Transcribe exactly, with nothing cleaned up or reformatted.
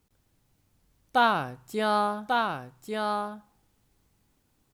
大家大家